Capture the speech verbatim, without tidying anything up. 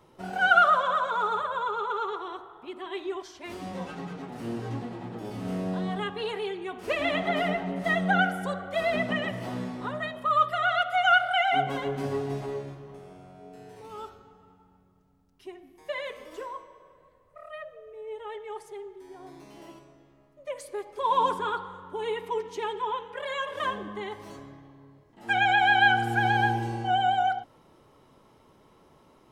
Io scendo a rapire il mio bene nell'ar sottile alle infocate arrene. Ma che veggio rimira il mio sembiante dispettosa, poi fugge a nombre errante.